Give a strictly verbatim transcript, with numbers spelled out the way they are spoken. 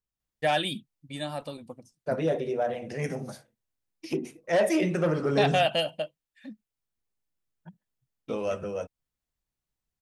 जाली, बिना हाथों की पकड़ सकते। कभी अगली बार एंट्री नहीं दूंगा। ऐसी हिंट तो बिल्कुल नहीं। दो बात दो बात।